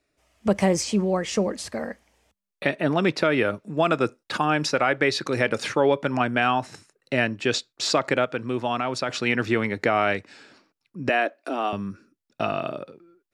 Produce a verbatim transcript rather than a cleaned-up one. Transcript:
because she wore a short skirt. And, and let me tell you, one of the times that I basically had to throw up in my mouth and just suck it up and move on, I was actually interviewing a guy that um, uh,